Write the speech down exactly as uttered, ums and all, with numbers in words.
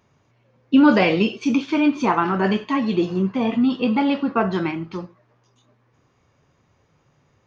I modelli si differenziavano da dettagli degli interni e dall'equipaggiamento.